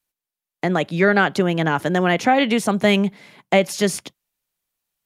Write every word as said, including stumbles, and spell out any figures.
and like, you're not doing enough. And then when I try to do something, it's just,